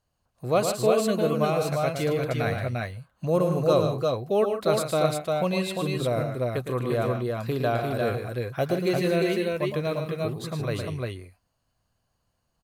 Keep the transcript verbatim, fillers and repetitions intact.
Vasco नोगोरमा साखाथियाव थानाय मरमुगाव पर्ट ट्रस्टआ खनिज गुनग्रा पेट्रलियाम, खैला आरो हादोरगेजेरारि कन्टेनारफोरखौ सामलायो।